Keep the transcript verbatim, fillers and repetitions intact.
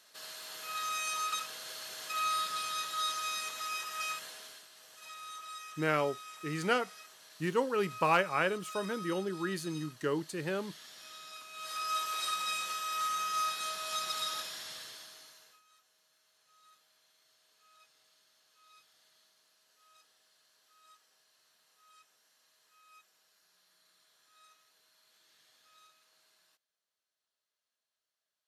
Now, he's not... You don't really buy items from him. The only reason you go to him